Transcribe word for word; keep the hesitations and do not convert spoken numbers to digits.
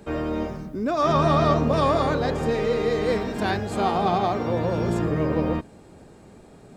No more let sins and sorrows grow.